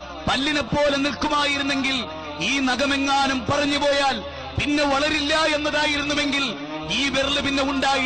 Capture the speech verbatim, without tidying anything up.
പല്ലിനെ പോലെ നിൽക്കുമായിരുന്നെങ്കിൽ, ഈ നഖമെങ്ങാനും പറഞ്ഞു പോയാൽ പിന്നെ വളരില്ല എന്നതായിരുന്നുവെങ്കിൽ ഈ വിരല് പിന്നെ ഉണ്ടായി